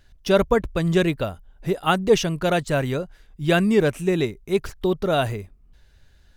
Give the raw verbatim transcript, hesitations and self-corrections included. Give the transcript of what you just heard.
चर्पट पंजरिका हे आद्य शंकराचार्य यांनी रचलेले एक स्तोत्र आहे.